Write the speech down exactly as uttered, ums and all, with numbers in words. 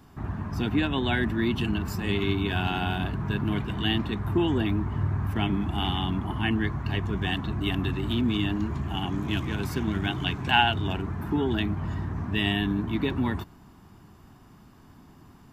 So if you have a large region of, say, uh, the North Atlantic cooling from um, a Heinrich type event at the end of the Eemian, um, you know, if you have a similar event like that, a lot of cooling, then you get more